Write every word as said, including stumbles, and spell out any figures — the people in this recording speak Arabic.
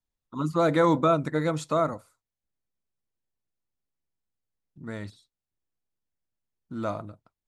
خلاص بقى جاوب بقى، انت كده كده مش هتعرف. ماشي. لا لا.